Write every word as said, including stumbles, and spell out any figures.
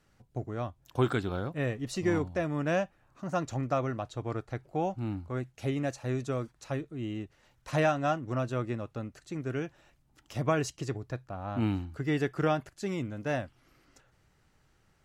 보고요. 거기까지 가요? 네, 입시 교육 어. 때문에 항상 정답을 맞춰 버릇했고 음. 거기 개인의 자유적 자유 이 다양한 문화적인 어떤 특징들을 개발시키지 못했다. 음. 그게 이제 그러한 특징이 있는데